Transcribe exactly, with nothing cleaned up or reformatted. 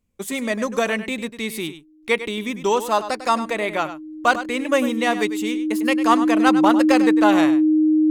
ਤੁਸੀਂ ਮੈਨੂੰ ਗਾਰੰਟੀ ਦਿੱਤੀ ਸੀ ਕਿ ਟੀਵੀ ਦੋ ਸਾਲ ਤੱਕ ਕੰਮ ਕਰੇਗਾ ਪਰ ਤਿੰਨ ਮਹੀਨਿਆਂ ਵਿੱਚ ਹੀ ਇਸ ਨੇ ਕੰਮ ਕਰਨਾ ਬੰਦ ਕਰ ਦਿੱਤਾ ਹੈ!